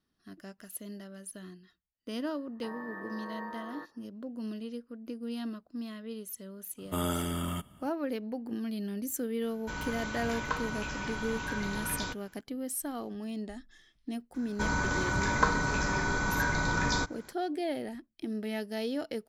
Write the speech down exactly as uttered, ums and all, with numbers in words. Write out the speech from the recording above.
akakasendabazaana. Leero obudde bubugumira ddala ng'ebbugumu liri ku diguli amakumi abiri Celsius. Wabula ebbugumu lino lisuubira obukkira ddala okutuuka ku diguli kkumi na ssatu wakati w'essaawa omwenda ne kkumi n'ebbiri ez'ekiro. We twogerera embuyaga yo